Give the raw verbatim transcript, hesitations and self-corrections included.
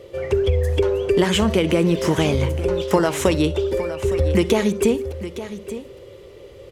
L'argent qu'elles gagnaient pour elles, pour leur foyer, de carité,